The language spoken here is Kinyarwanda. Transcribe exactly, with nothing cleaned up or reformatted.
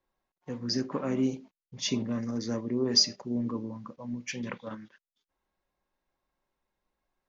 yavuze ko ari inshingano za buri wese kubungabunga umuco nyarwanda